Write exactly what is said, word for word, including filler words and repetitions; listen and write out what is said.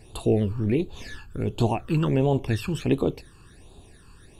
trop enroulé, euh, tu auras énormément de pression sur les côtes.